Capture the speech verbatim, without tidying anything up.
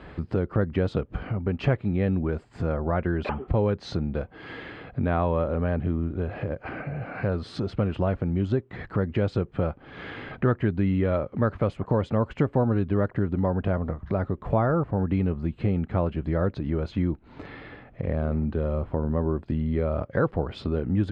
Uh, Craig Jessup. I've been checking in with uh, writers and poets, and uh, now uh, a man who uh, has spent his life in music. Craig Jessup, uh, director of the uh, American Festival Chorus and Orchestra, formerly director of the Mormon Tabernacle Choir, former dean of the Kane College of the Arts at U S U, and uh, former member of the uh, Air Force, so the music